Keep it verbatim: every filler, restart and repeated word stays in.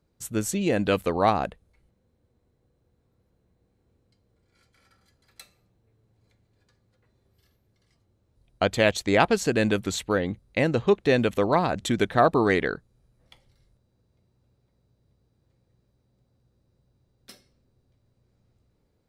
is the Z-end of the rod. Attach the opposite end of the spring and the hooked end of the rod to the carburetor.